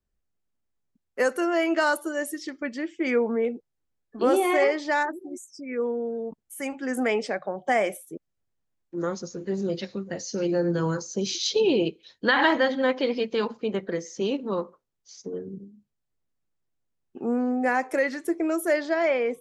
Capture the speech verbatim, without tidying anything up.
Eu também gosto desse tipo de filme. E é, Você já assistiu Simplesmente Acontece? nossa, simplesmente acontece, eu ainda não assisti. Na verdade, não é aquele que tem o fim depressivo? Sim. Hum, acredito que não seja esse.